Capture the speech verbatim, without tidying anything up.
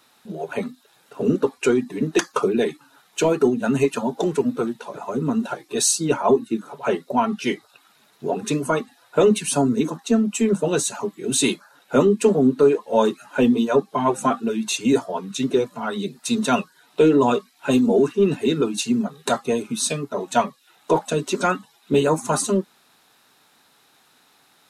和平統獨最短的距離，再度引起咗公眾對台海問題嘅思考以及係關注。黃正輝響接受美國之音專訪嘅時候表示，響中共對外係未有爆發類似韓戰嘅大型戰爭，對內係冇掀起類似文革嘅血腥鬥爭，國際之間未有發生